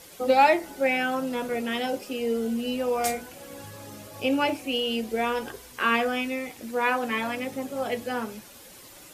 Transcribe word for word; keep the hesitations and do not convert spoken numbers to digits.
George Brown, number nine oh two, New York, N Y C, brown eyeliner, brow and eyeliner pencil. It's um